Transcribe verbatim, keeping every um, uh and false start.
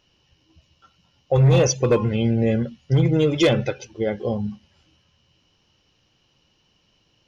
On nie jest podobny innym. Nigdy nie widziałem takiego jak on.